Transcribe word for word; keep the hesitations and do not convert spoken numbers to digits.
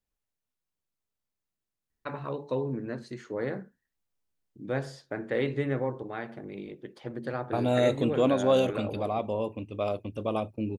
أنا بحاول أقوي من نفسي شوية. بس فأنت إيه الدنيا برضو معاك؟ يعني بتحب تلعب انا الحاجات دي كنت وانا ولا صغير ولا كنت أو بلعبها، اه كنت بقى كنت بلعب كونج